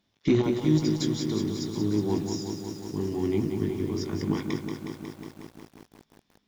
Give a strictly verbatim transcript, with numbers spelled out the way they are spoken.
He had used the two stones only once, one morning when he was at the market.